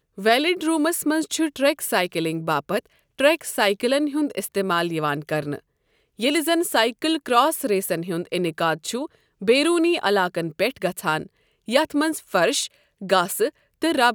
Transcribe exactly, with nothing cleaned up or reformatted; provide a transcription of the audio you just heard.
ویلڈرومَس منٛز چھُ track cycling باپتھ ٹریک سائیکلَن ہُنٛد استعمال یِوان کرنہٕ، ییٚلہِ زَن سائیکل کراس ریسن ہُنٛد انعقاد چھُ بیروٗنی علاقَن پٮ۪ٹھ گژھَان یَتھ منٛز فرش، گاسہٕ تہٕ رب